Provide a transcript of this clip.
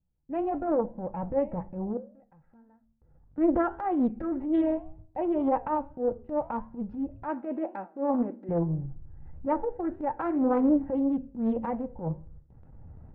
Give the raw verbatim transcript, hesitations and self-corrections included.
Nenye be wòƒo abe ga ewo kple afã la, ŋdɔ ayi to vie eye ya aƒo tso aƒu dzi age ɖe aƒewo me plewu. Yaƒoƒo sia anɔ anyi heyi kpui aɖe ko.